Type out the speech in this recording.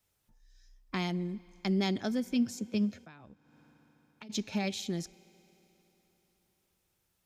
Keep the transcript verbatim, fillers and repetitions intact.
Um, and then other things to think about. Education is